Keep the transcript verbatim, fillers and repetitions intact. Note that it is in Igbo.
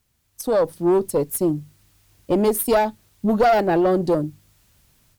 twelve ruo thirteen emesịa buga ya na London.